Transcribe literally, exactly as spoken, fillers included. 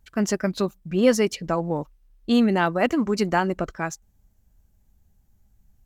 в конце концов, без этих долгов. И именно об этом будет данный подкаст.